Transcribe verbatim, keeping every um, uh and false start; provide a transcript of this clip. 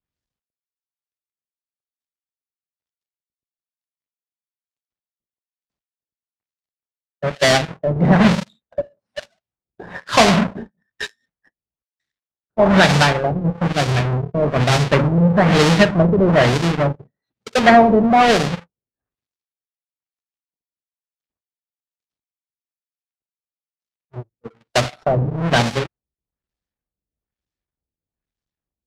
Tốn kém, tốn kém. Không, không rành này lắm, không rành này, tôi còn đang tính thanh lý hết mấy cái đôi giày đi rồi. Có đau đến đâu. Tập sống làm việc